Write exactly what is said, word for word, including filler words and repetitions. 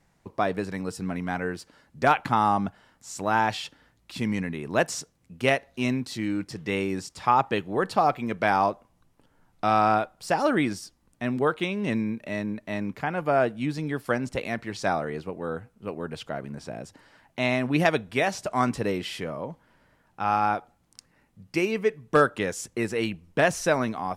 by visiting listen money matters dot com slash community. Let's get into today's topic. We're talking about uh, salaries and working and and and kind of uh, using your friends to amp your salary is what we're what we're describing this as. And we have a guest on today's show. Uh, David Burkus is a best-selling author.